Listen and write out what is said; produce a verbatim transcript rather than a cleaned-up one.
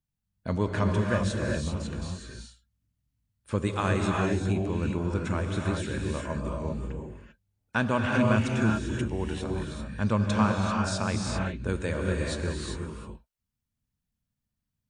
and will come to rest at Damascus. For the eyes of all people and all the tribes of Israel are on the Lord, and on Hamath too, which borders on it, and on Tyre and Sidon, though they are very skillful.